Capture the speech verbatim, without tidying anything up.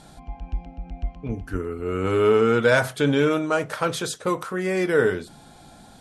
Good afternoon, my conscious co-creators.